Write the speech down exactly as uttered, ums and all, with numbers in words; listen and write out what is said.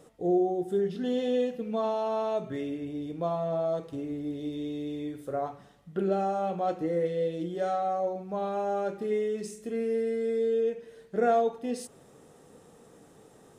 O filhos de Mabima Kifra, Blamate Yaumatistri, Rauktis